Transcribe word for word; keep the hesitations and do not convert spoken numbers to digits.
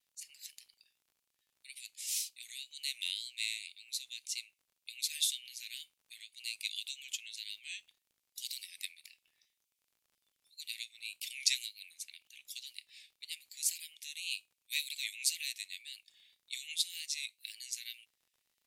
생각한다는 거예요. 여러분, 여러분의 마음에 용서받지, 용서할 수 없는 사람, 여러분에게 어둠을 주는 사람을 걷어내야 됩니다. 혹은 여러분이 경쟁하고 있는 사람들을 걷어내야. 왜냐하면 그 사람들이 왜 우리가 용서를 해야 되냐면 용서하지 않은 사람,